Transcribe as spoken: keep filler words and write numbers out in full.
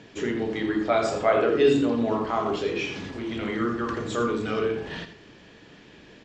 Tree will be reclassified. There is no more conversation. We, you know, your, your concern is noted.